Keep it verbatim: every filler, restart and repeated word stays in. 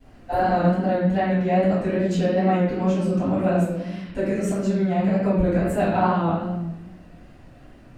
nevím, trénink jet a ty rodiče nemají tu možnost ho tam odvést, tak je to samozřejmě nějaká komplikace a